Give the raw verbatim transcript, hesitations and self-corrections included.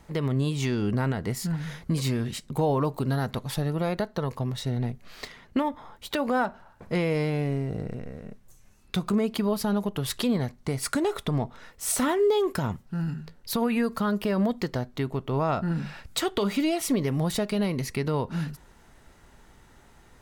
でもにじゅうななです、うん、にじゅうご、ろく、ななとかそれぐらいだったのかもしれないの人が、えー、匿名希望さんのことを好きになって少なくともさんねんかん、うん、そういう関係を持ってたっていうことは、うん、ちょっとお昼休みで申し訳ないんですけど、うん